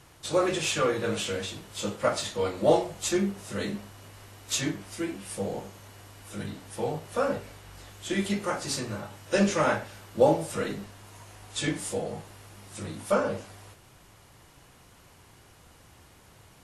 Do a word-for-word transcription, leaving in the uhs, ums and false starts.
So let me just show you a demonstration. So practice going one, two, three, two, three, four, three, four, five. So you keep practicing that. Then try one, three, two, four, three, five.